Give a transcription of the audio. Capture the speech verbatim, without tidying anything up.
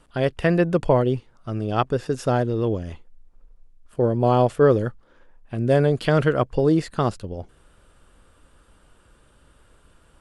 I attended the party on the opposite side of the way, for a mile further, and then encountered a police constable.